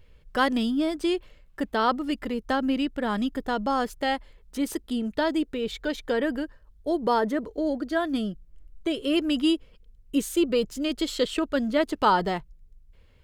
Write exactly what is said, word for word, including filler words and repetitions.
पक्का नेईं ऐ जे कताब विक्रेता मेरी पुरानी कताबा आस्तै जिस कीमता दी पेशकश करग ओह् बाजब होग जां नेईं, ते एह् मिगी इस्सी बेचने च शशोपंजै च पा दा ऐ।